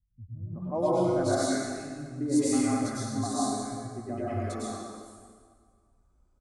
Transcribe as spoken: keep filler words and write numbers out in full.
Being